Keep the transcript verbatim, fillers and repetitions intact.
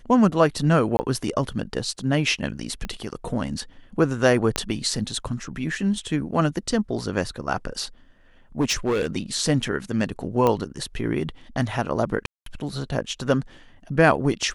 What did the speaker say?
One would like to know what was the ultimate destination of these particular coins, whether they were to be sent as contributions to one of the temples of Aesculapius, which were the centre of the medical world at this period, and had elaborate hospitals attached to them, about which